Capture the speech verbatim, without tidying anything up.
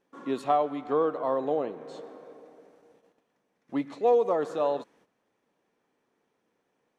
is how we gird our loins. We clothe ourselves